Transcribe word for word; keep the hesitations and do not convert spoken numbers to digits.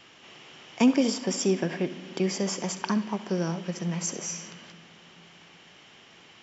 English is perceived by producers as unpopular with the masses.